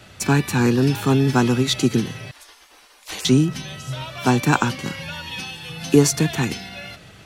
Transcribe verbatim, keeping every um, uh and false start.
Zwei Teilen von Valerie Stiegele. Regie Walter Adler. Erster Teil.